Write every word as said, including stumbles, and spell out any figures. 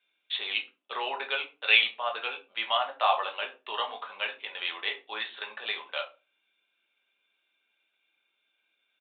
റോഡുകൾ, റെയിൽപാതകൾ, വിമാനത്താവളങ്ങൾ, തുറമുഖങ്ങൾ എന്നിവയുടെ ഒരു ശൃംഖലയുണ്ട്.